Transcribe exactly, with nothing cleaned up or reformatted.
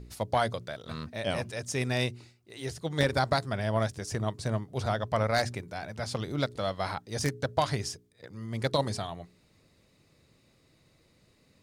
paikotellen. Mm, et, et, et siinä ei, ja sitten kun mietitään Batmania monesti, että siinä on, siinä on usein aika paljon räiskintää, niin tässä oli yllättävän vähän. Ja sitten pahis, minkä Tomi sanoi mun.